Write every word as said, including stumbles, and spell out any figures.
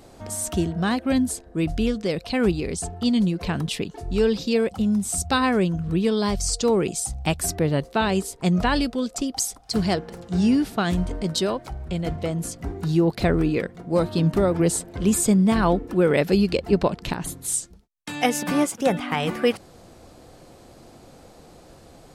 skilled migrants rebuild their careers in a new country. You'll hear inspiring real-life stories, expert advice, and valuable tips to help you find a job and advance your career. Work in progress. Listen now wherever you get your podcasts. เอส บี เอส 电台推